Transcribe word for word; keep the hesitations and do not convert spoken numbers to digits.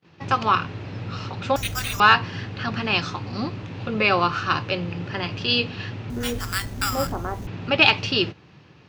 จังหวะของช่วงนี้ก็ดีว่าทางแผนกของคุณเบลอะค่ะเป็นแผนกที่ไม่สามารถไม่สามารถไม่ได้แอคทีฟ